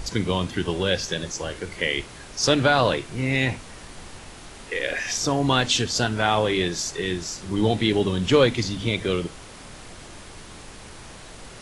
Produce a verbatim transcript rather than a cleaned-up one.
it's been going through the list, and it's like, okay, Sun Valley, yeah, yeah so much of Sun Valley is is we won't be able to enjoy because you can't go to the